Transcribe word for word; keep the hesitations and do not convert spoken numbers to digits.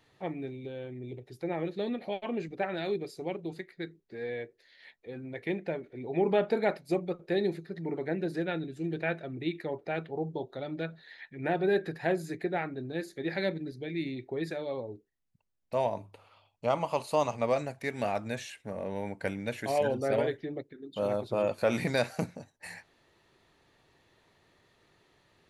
من ال- من اللي باكستان عملته، لو ان الحوار مش بتاعنا قوي، بس برضه فكره آه، انك انت الامور بقى بترجع تتظبط تاني، وفكره البروباجندا الزياده عن اللزوم بتاعت امريكا وبتاعت اوروبا والكلام ده، انها بدات تتهز كده عند الناس، فدي حاجه بالنسبه لي كويسه قوي قوي قوي. طبعا. يا عم خلصان، احنا بقالنا كتير ما قعدناش ما ما ما اتكلمناش في اه السياسة والله سوا. بقالي كتير ما ف- اتكلمتش معاك يا صديقي. فخلينا